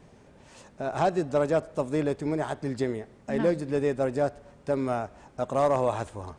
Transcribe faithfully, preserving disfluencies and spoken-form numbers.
هذه الدرجات التفضيل التي منحت للجميع، أي لا يوجد لديه درجات تم إقرارها وحذفها.